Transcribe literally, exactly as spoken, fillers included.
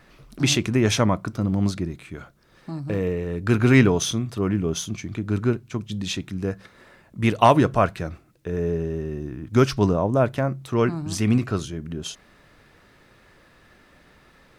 bir şekilde yaşam hakkı tanımamız gerekiyor. Hı hı. E, gırgırıyla olsun, trollüyle olsun. Çünkü gırgır çok ciddi şekilde bir av yaparken, e, göç balığı avlarken troll hı hı. zemini kazıyor biliyorsun.